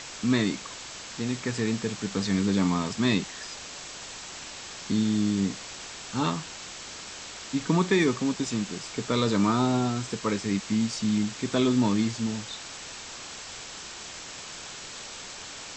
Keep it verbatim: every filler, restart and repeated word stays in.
médico, tiene que hacer interpretaciones de llamadas médicas. Y... Ah, ¿y cómo te ha ido? ¿Cómo te sientes? ¿Qué tal las llamadas? ¿Te parece difícil? ¿Qué tal los modismos?